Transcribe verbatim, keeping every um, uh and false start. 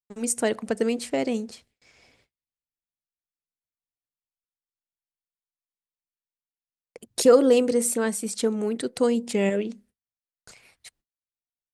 uma história completamente diferente. Que eu lembro, assim, eu assistia muito Tom e Jerry.